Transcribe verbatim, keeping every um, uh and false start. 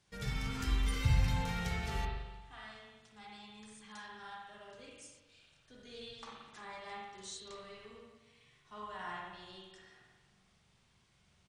Hi, my name is Hanna Perovic. Today I like to show you how I make